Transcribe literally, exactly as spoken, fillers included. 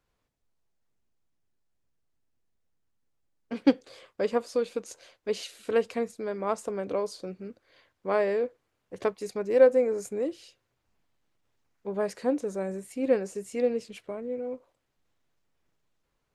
Weil ich habe so, ich würde weil ich, vielleicht kann ich es in meinem Mastermind rausfinden, weil ich glaube, dieses Madeira-Ding ist es nicht. Wobei es könnte sein. Sizilien, ist Sizilien nicht in Spanien auch?